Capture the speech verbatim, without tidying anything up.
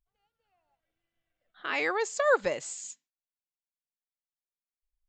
Hire a service.